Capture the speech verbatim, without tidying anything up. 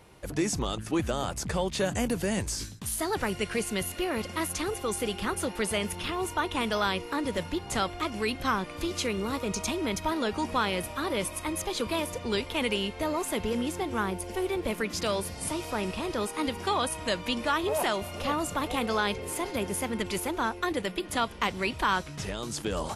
This month with arts, culture and events. Celebrate the Christmas spirit as Townsville City Council presents Carols by Candlelight under the Big Top at Reed Park, featuring live entertainment by local choirs, artists and special guest Luke Kennedy. There'll also be amusement rides, food and beverage stalls, safe flame candles and of course the big guy himself. Carols by Candlelight, Saturday the seventh of December under the Big Top at Reed Park. Townsville.